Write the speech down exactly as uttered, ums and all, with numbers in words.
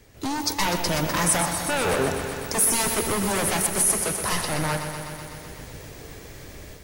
each item as a whole to see if it reveals a specific pattern or